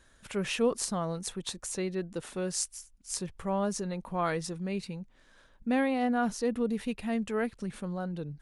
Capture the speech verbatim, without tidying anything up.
After a short silence which succeeded the first surprise and inquiries of meeting, Marianne asked Edward if he came directly from London.